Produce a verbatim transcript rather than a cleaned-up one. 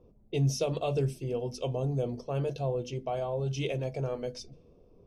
In some other fields, among them climatology, biology and economics.